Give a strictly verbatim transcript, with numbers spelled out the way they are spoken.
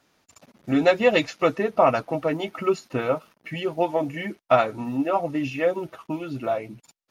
Le navire est exploité par la compagnie Kloster, puis revendu à Norwegian Cruise Line.